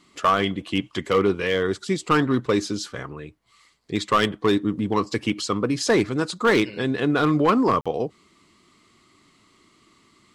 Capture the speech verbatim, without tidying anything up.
trying to keep Dakota there because he's trying to replace his family. He's trying to play, he wants to keep somebody safe, and that's great. And and on one level,